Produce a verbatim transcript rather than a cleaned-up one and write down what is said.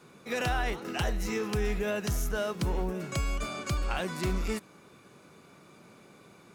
Играет ради выгоды с тобой один из